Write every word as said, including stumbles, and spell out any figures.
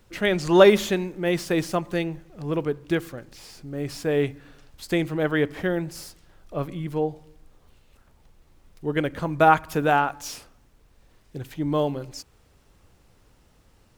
translation may say something a little bit different. It may say, abstain from every appearance of evil. We're going to come back to that in a few moments.